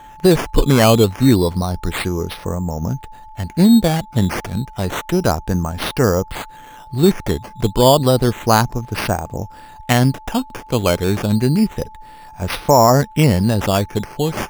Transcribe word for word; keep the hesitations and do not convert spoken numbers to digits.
This put me out of view of my pursuers for a moment, and in that instant I stood up in my stirrups, lifted the broad leather flap of the saddle, and tucked the letters underneath it, as far in as I could force